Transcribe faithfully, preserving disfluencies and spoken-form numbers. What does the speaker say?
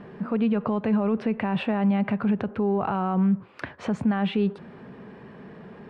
chodiť okolo tej horúcej kaše a nejak akože to tu um, sa snažiť